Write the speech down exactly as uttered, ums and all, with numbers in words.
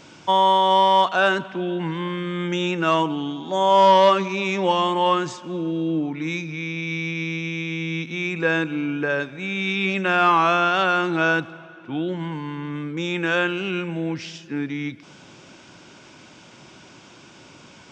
براءة من الله ورسوله إلى الذين عاهدتم من المشركين